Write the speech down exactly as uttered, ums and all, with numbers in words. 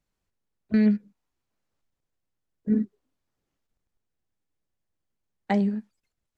امم. امم. ايوه.